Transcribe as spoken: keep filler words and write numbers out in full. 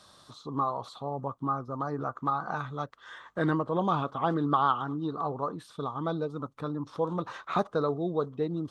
أص- مع أصحابك، مع زمايلك، مع أهلك. إنما طالما هتعامل مع عميل أو رئيس في العمل لازم أتكلم فورمال، حتى لو هو اداني